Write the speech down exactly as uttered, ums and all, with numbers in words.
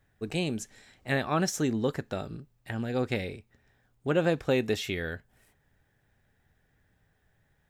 the games, and I honestly look at them and I'm like, okay, what have I played this year?